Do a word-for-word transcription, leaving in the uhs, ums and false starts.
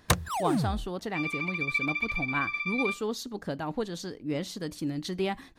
网上说这两个节目有什么不同嘛？如果说势不可挡或者是原始的体能之巅，